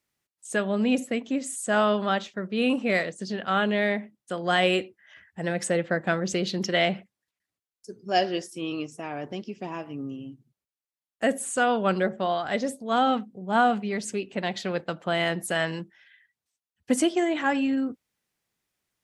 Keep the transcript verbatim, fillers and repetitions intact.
So, well, Nise, thank you so much for being here. It's such an honor, delight, and I'm excited for our conversation today. It's a pleasure seeing you, Sarah. Thank you for having me. It's so wonderful. I just love, love your sweet connection with the plants, and particularly how you